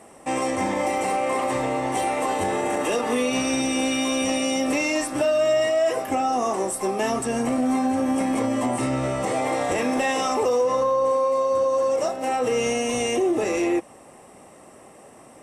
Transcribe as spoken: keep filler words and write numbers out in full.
The wind is blowing across the mountains and down low the valley.